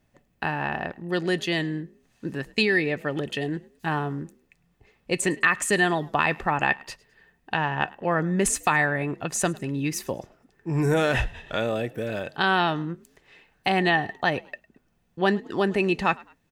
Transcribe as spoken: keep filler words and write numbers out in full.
uh, religion, the theory of religion, um, it's an accidental byproduct uh, or a misfiring of something useful. I like that. Um, and uh, like one one thing he talked